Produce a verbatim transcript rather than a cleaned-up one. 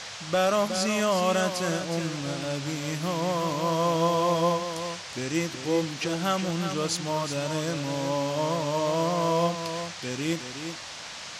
برای زیارت ام ابیها برید قم که همونجاست مادر ما، برید